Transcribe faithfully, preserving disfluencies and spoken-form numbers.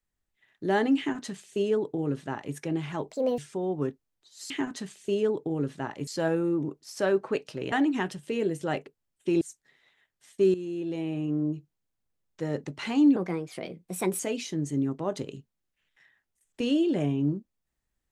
Learning how to feel all of that is going to help you move forward. How to feel all of that is so, so quickly. Learning how to feel is like feel, feeling the, the pain you're going through, the sensations in your body. Feeling